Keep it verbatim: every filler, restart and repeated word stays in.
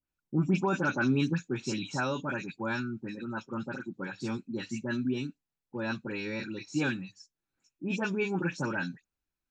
un tipo de tratamiento especializado para que puedan tener una pronta recuperación y así también puedan prever lesiones. Y también un restaurante.